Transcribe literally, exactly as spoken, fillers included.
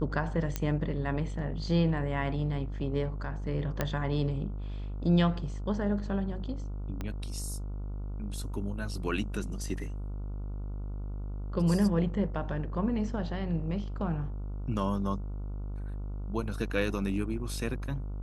su casa era siempre la mesa llena de harina y fideos caseros, tallarines y, y ñoquis. ¿Vos sabés lo que son los ñoquis? Ñoquis. Son como unas bolitas, no sé de. Como unas bolitas de papa. ¿Comen eso allá en México o no? No, no. Bueno, es que acá donde yo vivo cerca